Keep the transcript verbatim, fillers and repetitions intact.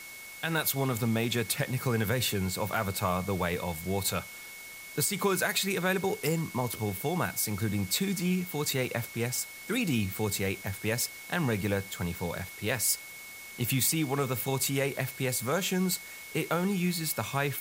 And that's one of the major technical innovations of Avatar: The Way of Water. The sequel is actually available in multiple formats, including two D forty-eight F P S, three D forty-eight F P S, and regular twenty-four F P S. If you see one of the forty-eight F P S versions, it only uses the high